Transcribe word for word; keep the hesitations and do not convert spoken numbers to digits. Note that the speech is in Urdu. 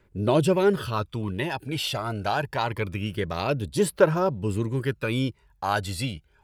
نوجوان خاتون نے اپنی شاندار کارکردگی کے بعد جس طرح بزرگوں کے تئیں عاجزی